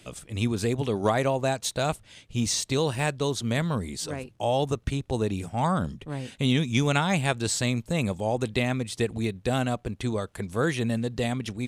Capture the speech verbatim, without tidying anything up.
and he was able to write all that stuff, he still had those memories right. of all the people that he harmed. Right. And you you and I have the same thing of all the damage that we had done up into our conversion and the damage we